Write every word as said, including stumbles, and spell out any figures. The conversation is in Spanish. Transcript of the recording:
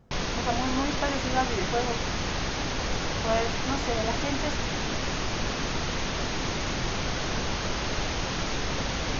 o sea, muy, muy parecido al videojuego. Pues, no sé, la gente